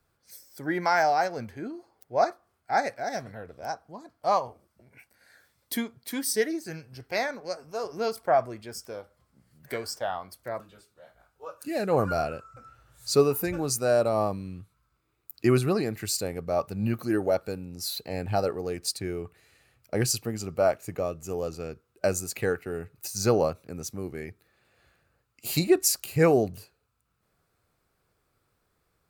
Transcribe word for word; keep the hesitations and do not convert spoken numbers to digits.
Three Mile Island who? What? I I haven't heard of that. What? Oh, two two cities in Japan? What? Those, those probably just uh, ghost towns. Probably just what? Yeah, don't worry about it. So the thing was that um, it was really interesting about the nuclear weapons and how that relates to. I guess this brings it back to Godzilla as a as this character Zilla in this movie. He gets killed